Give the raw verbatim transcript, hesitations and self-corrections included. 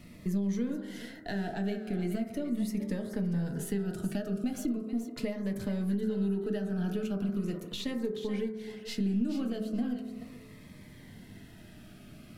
Les enjeux euh, avec les acteurs du secteur, comme euh, c'est votre cas. Donc merci beaucoup Claire d'être euh, venue dans nos locaux d'Airzen Radio. Je rappelle que vous êtes chef de projet chez les Nouveaux Affineurs.